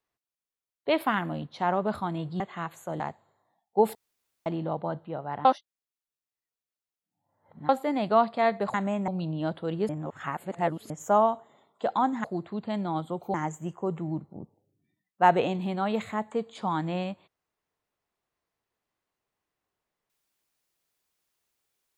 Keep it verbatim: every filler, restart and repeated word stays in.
بفرمایید شراب خانگی هفت سالت گفت خلیل آباد بیاورم. نازده نگاه کرد به همه مینیاتوری خفه تروسا که آن خطوط نازک و نزدیک و دور بود و به انحنای خط چانه